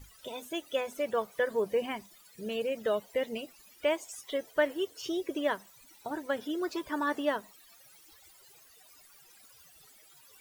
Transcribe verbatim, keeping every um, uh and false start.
कैसे कैसे डॉक्टर होते हैं। मेरे डॉक्टर ने टेस्ट स्ट्रिप पर ही छींक दिया और वही मुझे थमा दिया।